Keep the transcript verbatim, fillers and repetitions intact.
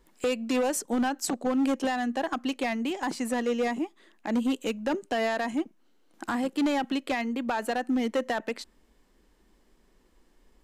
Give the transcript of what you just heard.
एक दिवस उन्हात सुकवून घेतल्यानंतर आपली कॅन्डी अशी झालेली आहे आणि ही एकदम तयार आहे आहे की नाही आपली कॅन्डी बाजारात मिळते त्यापेक्षा